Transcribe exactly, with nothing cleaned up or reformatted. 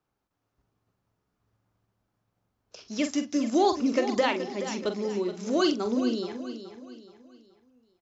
Если ты волк, никогда не ходи под луной, вой на луне.